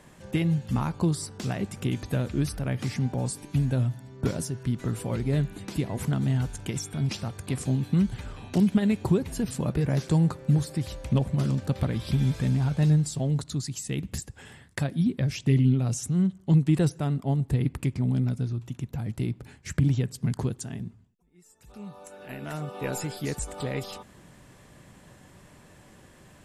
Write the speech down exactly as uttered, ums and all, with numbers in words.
Den Markus Leitgeb der österreichischen Post in der Börse-People-Folge. Die Aufnahme hat gestern stattgefunden und meine kurze Vorbereitung musste ich nochmal unterbrechen, denn er hat einen Song zu sich selbst K I erstellen lassen und wie das dann on Tape geklungen hat, also Digital Tape, spiele ich jetzt mal kurz ein. Ist einer, der sich jetzt gleich